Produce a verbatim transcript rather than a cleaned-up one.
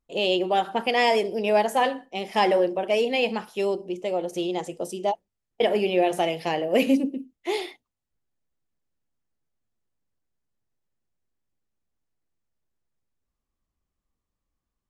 Eh, bueno, más que nada de Universal en Halloween, porque Disney es más cute, viste, golosinas y cositas, pero Universal en Halloween.